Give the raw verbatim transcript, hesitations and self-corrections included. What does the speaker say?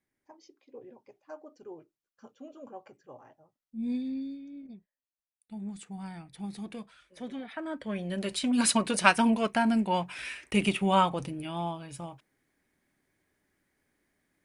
삼십 킬로미터 이렇게 타고 들어올, 가- 종종 그렇게 들어와요. 음, 너무 좋아요. 저, 저도, 네. 저도 하나 더 있는데 취미가 저도 자전거 타는 거 되게 좋아하거든요. 그래서